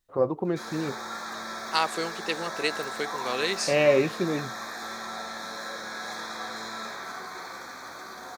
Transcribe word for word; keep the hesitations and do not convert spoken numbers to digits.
Lá do comecinho. Ah, foi um que teve uma treta, não foi com o Gaules? É, esse mesmo.